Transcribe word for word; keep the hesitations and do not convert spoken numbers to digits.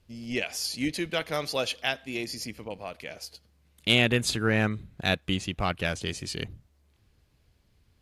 Yes, youtube.com slash at the A C C Football Podcast. And Instagram at B C Podcast A C C.